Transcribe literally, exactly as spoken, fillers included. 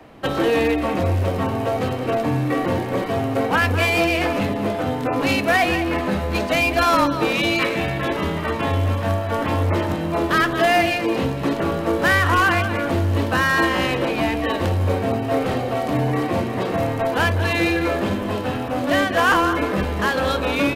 Why can't we break these chains off here? I search my heart to find the answer. Conclusions are, I love you.